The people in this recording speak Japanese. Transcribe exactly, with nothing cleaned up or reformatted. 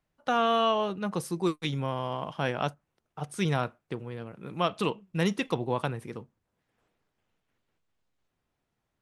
た、なんかすごい今、はい、あ、暑いなって思いながら、まあちょっと何言ってるか僕わかんないですけど、